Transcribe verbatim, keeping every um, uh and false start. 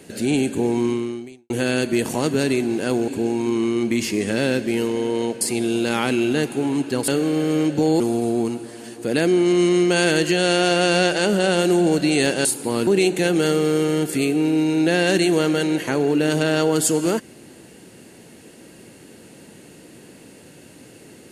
يأتيكم منها بخبر أو كن بشهاب لعلكم تنبون فلما جاءها نودي أسطلك من في النار ومن حولها وسبح